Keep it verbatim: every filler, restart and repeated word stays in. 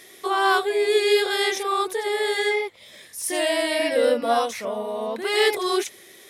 Voir rire et chanter, c'est le marchand Pétrouche.